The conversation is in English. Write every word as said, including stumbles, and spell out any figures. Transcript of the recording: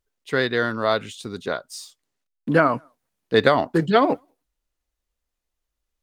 trade Aaron Rodgers to the Jets? No, they don't. They don't.